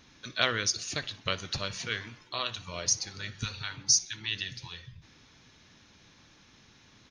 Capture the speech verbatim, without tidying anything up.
and areas affected by the typhoon are advised to leave their homes immediately.